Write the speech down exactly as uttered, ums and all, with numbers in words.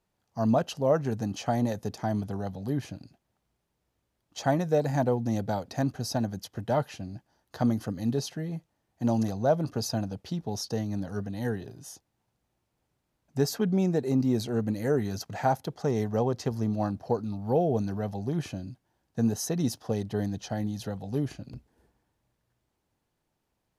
are much larger than China at the time of the revolution. China then had only about ten percent of its production coming from industry and only eleven percent of the people staying in the urban areas. This would mean that India's urban areas would have to play a relatively more important role in the revolution than the cities played during the Chinese Revolution.